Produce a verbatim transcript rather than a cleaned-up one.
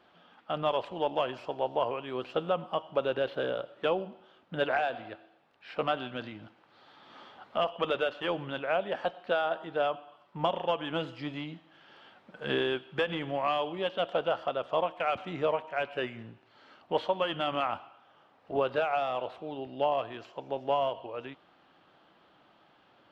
أن رسول الله صلى الله عليه وسلم أقبل ذات يوم من العالية شمال المدينة، أقبل ذات يوم من العالية حتى إذا مر بمسجد بني معاوية فدخل فركع فيه ركعتين وصلينا معه، ودعا رسول الله صلى الله عليه وسلم